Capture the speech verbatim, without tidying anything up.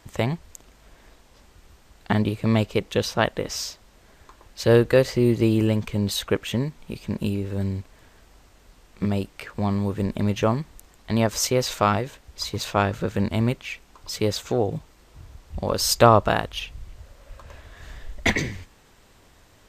thing, and you can make it just like this. So go to the link in the description. You can even make one with an image on, and you have C S five, C S five with an image, C S four, or a star badge.